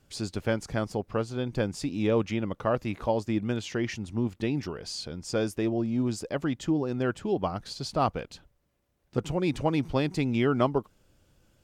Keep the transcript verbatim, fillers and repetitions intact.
Defense Council President and C E O Gina McCarthy calls the administration's move dangerous and says they will use every tool in their toolbox to stop it. The twenty twenty planting year number